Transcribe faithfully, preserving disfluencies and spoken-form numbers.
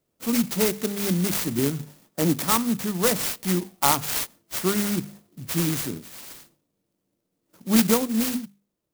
Please taken the initiative and come to rescue us through Jesus. We don't need